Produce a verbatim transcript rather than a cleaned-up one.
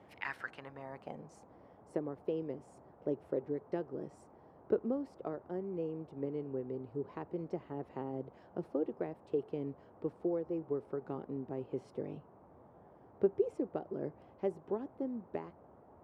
African Americans. Some are famous, like Frederick Douglass, but most are unnamed men and women who happen to have had a photograph taken before they were forgotten by history. But Bisa Butler has brought them back